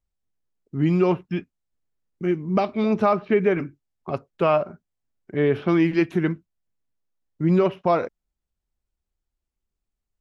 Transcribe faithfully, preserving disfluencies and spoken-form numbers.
Windows bakmanı tavsiye ederim. Hatta e, sana iletirim. Windows par